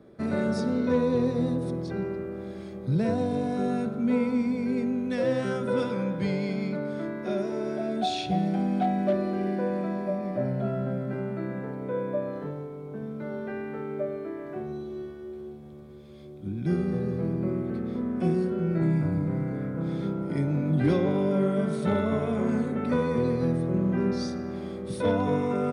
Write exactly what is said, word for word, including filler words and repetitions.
Is lifted, let me never be ashamed. Look at me in your forgiveness. For